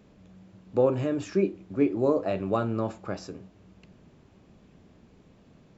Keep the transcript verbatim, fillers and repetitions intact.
Bonham Street Great World and One North Crescent